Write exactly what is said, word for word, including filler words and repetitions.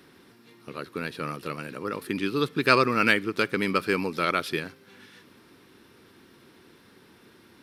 el vaig conèixer d'una altra manera. Bueno, fins i tot explicaven una anècdota que a mi em va fer molta gràcia.